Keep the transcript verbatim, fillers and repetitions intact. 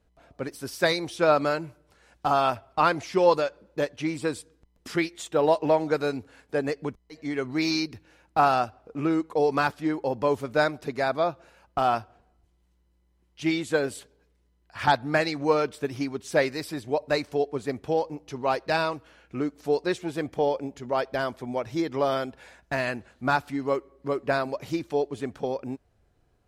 but it's the same sermon. Uh, I'm sure that, that Jesus preached a lot longer than, than it would take you to read uh, Luke or Matthew or both of them together. Uh, Jesus had many words that he would say. This is what they thought was important to write down. Luke thought this was important to write down from what he had learned, and Matthew wrote, wrote down what he thought was important.